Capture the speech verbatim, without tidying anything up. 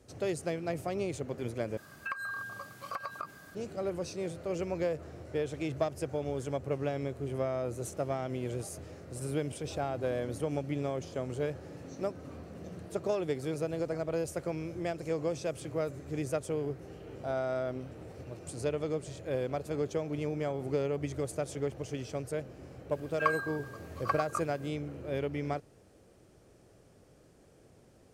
To jest naj, najfajniejsze pod tym względem. Ale właśnie że to, że mogę, wiesz, jakiejś babce pomóc, że ma problemy, kuźwa, ze stawami, że z, ze złym przesiadem, złą mobilnością, że no cokolwiek związanego tak naprawdę z taką, miałem takiego gościa, na przykład kiedyś zaczął um, od zerowego e, martwego ciągu, nie umiał w ogóle robić go, starszy gość po sześćdziesiątce, po półtora roku pracy nad nim e, robi martwy